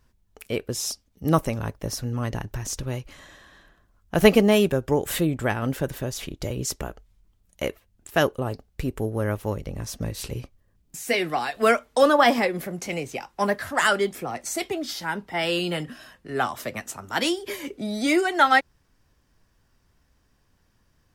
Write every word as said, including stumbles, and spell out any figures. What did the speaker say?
It was nothing like this when my dad passed away. I think a neighbour brought food round for the first few days, but it felt like people were avoiding us mostly. So, right, we're on our way home from Tunisia on a crowded flight, sipping champagne and laughing at somebody. You and I...